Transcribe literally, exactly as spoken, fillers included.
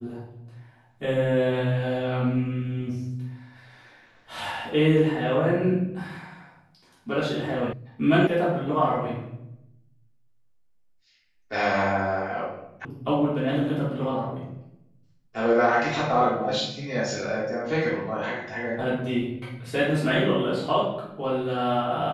أم... ايه الحيوان؟ بلاش ايه الحيوان. من كتب اللغة العربية؟ آه أول بني آدم كتب باللغة العربية. طب ده اكيد حد عربي، معلش اديني اسئله، انا فاكر والله حاجه حاجه. هديك سيدنا إسماعيل ولا إسحاق ولا